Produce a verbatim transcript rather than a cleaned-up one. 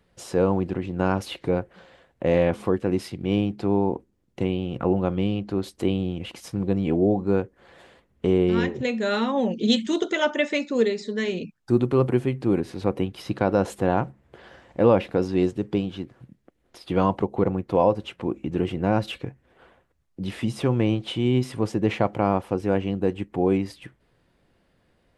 Ação, hidroginástica, é, fortalecimento, tem alongamentos, tem, acho que se não me engano, yoga, Ah, é, que legal. E tudo pela prefeitura, isso daí. tudo pela prefeitura. Você só tem que se cadastrar. É lógico, às vezes depende, se tiver uma procura muito alta, tipo hidroginástica, dificilmente, se você deixar pra fazer a agenda depois,